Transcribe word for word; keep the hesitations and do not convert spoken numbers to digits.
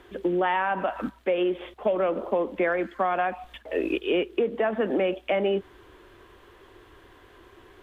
lab-based, quote-unquote, dairy products. It, it doesn't make any